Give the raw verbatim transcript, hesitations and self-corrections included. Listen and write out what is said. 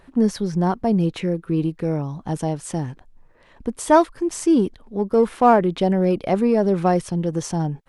Agnes was not by nature a greedy girl, as I have said, but self-conceit will go far to generate every other vice under the sun.